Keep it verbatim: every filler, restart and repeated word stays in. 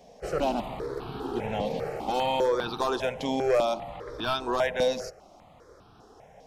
Oh, there's a collision. Two uh, young riders